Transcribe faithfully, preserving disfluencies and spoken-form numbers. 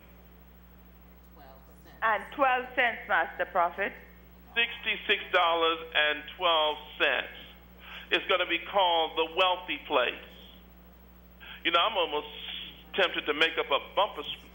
And twelve cents, Master Prophet. sixty-six dollars and twelve cents. It's going to be called The Wealthy Place. You know, I'm almost tempted to make up a bumper